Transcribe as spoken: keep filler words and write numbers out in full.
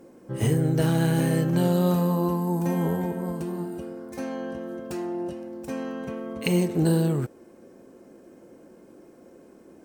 And I know ignorance